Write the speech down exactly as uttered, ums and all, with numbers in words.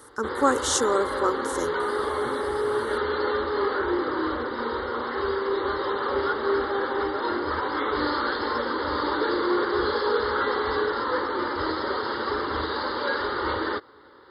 I'm quite sure of one thing.